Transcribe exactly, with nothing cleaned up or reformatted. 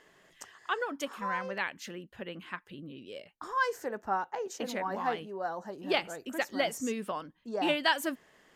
I'm not dicking around with actually putting Happy New Year. Hi, Philippa. H N Y, H N Y. Hope you well. Hope you have yes, a great exactly. Christmas. Let's move on. Yeah. You know, that's a